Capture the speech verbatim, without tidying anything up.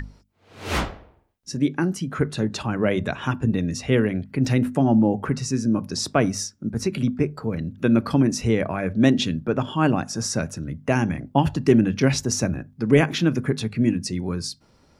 So the anti-crypto tirade that happened in this hearing contained far more criticism of the space, and particularly Bitcoin, than the comments here I have mentioned, but the highlights are certainly damning. After Dimon addressed the Senate, the reaction of the crypto community was